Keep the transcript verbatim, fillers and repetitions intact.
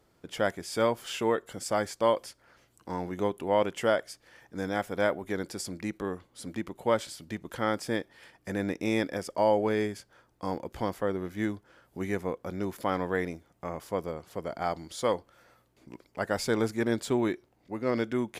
the track itself, short, concise thoughts. Um, we go through all the tracks, and then after that, we'll get into some deeper, some deeper questions, some deeper content, and in the end, as always, um, upon further review, we give a, a new final rating uh, for the for the album. So, like I said, let's get into it. We're gonna do